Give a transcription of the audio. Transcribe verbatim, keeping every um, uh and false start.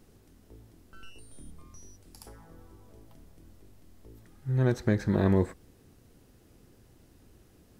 Now let's make some ammo.